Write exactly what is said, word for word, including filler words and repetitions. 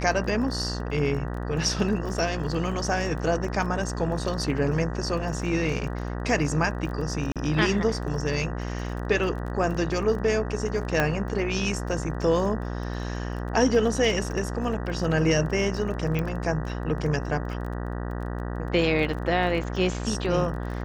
caras vemos, eh, corazones no sabemos. Uno no sabe detrás de cámaras cómo son, si realmente son así de carismáticos y, y lindos Ajá. como se ven. Pero cuando yo los veo, qué sé yo, que dan entrevistas y todo, ay, yo no sé, es, es como la personalidad de ellos lo que a mí me encanta, lo que me atrapa. De verdad, es que sí, Sí. yo